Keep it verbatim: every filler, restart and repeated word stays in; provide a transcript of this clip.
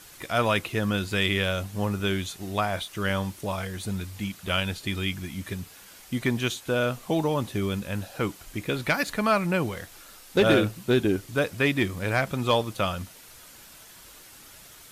I like him as a uh, one of those last round flyers in the deep dynasty league that you can you can just uh, hold on to and, and hope, because guys come out of nowhere. They uh, do. They do. That they do. It happens all the time.